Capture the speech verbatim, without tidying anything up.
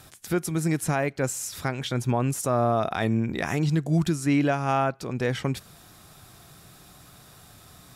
es wird so ein bisschen gezeigt, dass Frankensteins Monster ein, ja, eigentlich eine gute Seele hat und der schon